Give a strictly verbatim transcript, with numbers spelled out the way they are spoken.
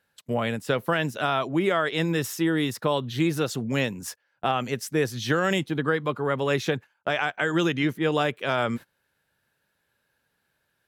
point. And so, friends, uh, we are in this series called Jesus Wins. Um, it's this journey through the great book of Revelation. I, I, I really do feel like um,